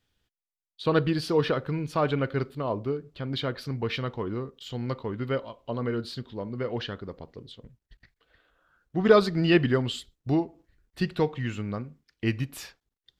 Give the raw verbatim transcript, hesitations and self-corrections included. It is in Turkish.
Sonra birisi o şarkının sadece nakaratını aldı. Kendi şarkısının başına koydu. Sonuna koydu ve ana melodisini kullandı ve o şarkı da patladı sonra. Bu birazcık niye biliyor musun? Bu TikTok yüzünden edit